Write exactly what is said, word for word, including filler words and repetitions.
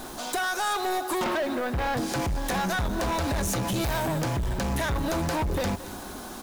Tamu kupendwa nani, tamu nasikia, tamu kupendwa